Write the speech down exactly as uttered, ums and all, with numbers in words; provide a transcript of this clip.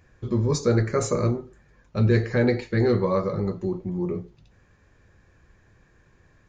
bewusst eine Kasse an, an der keine Quengelware angeboten wurde.